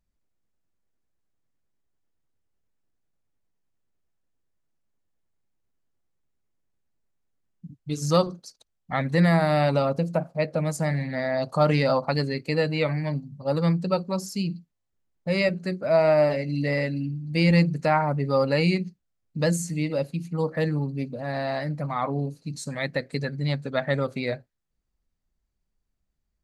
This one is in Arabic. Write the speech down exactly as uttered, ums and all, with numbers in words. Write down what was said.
بالظبط. عندنا لو هتفتح في حتة مثلا آه، قرية أو حاجة زي كده، دي عموما غالبا بتبقى كلاس سي. هي بتبقى ال- البي ريت بتاعها بيبقى قليل، بس بيبقى فيه فلو حلو، بيبقى انت معروف فيك سمعتك كده، الدنيا بتبقى حلوة فيها.